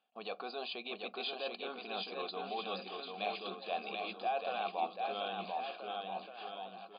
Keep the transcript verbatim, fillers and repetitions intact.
hogy a közönségépítésedet önfinanszírozó módon meg tud tenni. Itt általában könyv, könyv, könyv.